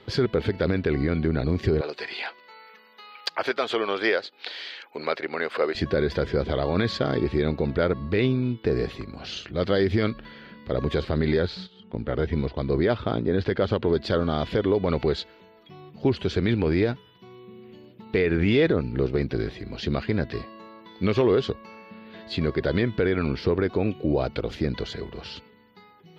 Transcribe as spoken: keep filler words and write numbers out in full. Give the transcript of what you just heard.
ser perfectamente el guión de un anuncio de la lotería. Hace tan solo unos días, un matrimonio fue a visitar esta ciudad aragonesa y decidieron comprar veinte décimos. La tradición para muchas familias, comprar décimos cuando viajan, y en este caso aprovecharon a hacerlo. Bueno, pues justo ese mismo día perdieron los veinte décimos, imagínate. No solo eso, sino que también perdieron un sobre con cuatrocientos euros.